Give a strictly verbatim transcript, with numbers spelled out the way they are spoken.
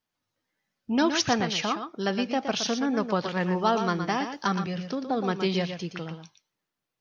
No obstant això, la dita persona no pot renovar el mandat en virtut del mateix article.